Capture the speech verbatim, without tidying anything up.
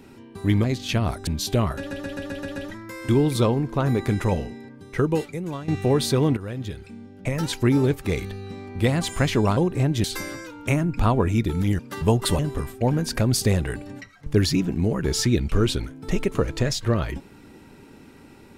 revised shocks and start, dual zone climate control, turbo inline four-cylinder engine, hands-free liftgate, gas pressurized engines, and power heated mirror. Volkswagen performance comes standard. There's even more to see in person. Take it for a test drive.